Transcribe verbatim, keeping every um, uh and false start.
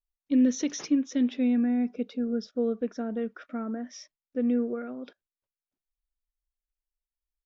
In the sixteenth century, America too was full of exotic promise: the New World.